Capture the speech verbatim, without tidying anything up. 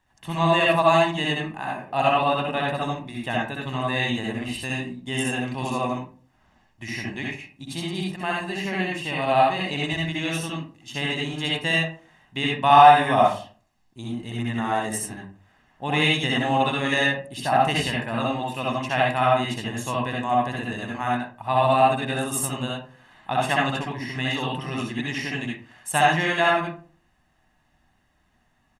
Tunalı'ya falan gidelim. Arabaları bırakalım Bilkent'te. Tunalı'ya gidelim. İşte gezelim, tozalım düşündük. İkinci ihtimalde de şöyle bir şey var abi. Emin'in biliyorsun şeyde İncek'te bir bağ evi var. Emin'in ailesinin. Oraya gidelim. Orada böyle işte ateş yakalım, oturalım, çay kahve içelim, sohbet muhabbet edelim. Hani havalarda biraz ısındı. Akşam da çok üşümeyiz, otururuz gibi düşündük. Sence öyle abi?